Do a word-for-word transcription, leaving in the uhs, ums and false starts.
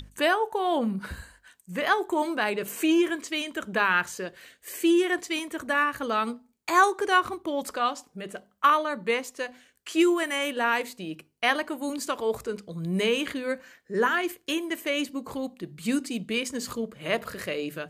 Welkom! Welkom bij de vierentwintigdaagse. vierentwintig dagen lang, elke dag een podcast met de allerbeste Q en A lives die ik elke woensdagochtend om negen uur live in de Facebookgroep, de Beauty Business Groep, heb gegeven.